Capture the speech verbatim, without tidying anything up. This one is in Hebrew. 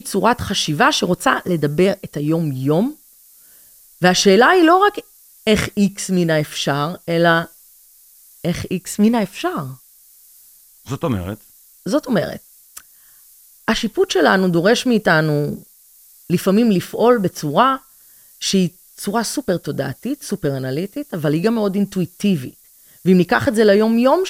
צורת חשיבה שרוצה לדבר את היום-יום, והשאלה היא לא רק איך איקס מן האפשר, אלא איך איקס מן האפשר. זאת אומרת? זאת אומרת, השיפוט שלנו דורש מאיתנו לפעמים לפעול בצורה שהיא צורה סופר תודעתית, סופר אנליטית, אבל היא גם מאוד אינטואיטיבית. ואם ניקח את זה ליום-יום